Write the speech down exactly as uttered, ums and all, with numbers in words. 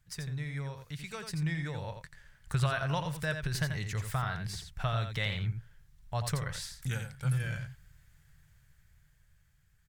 to New York, if you go to New York, because like, a lot of their percentage of fans per game are tourists. Yeah, definitely. Yeah.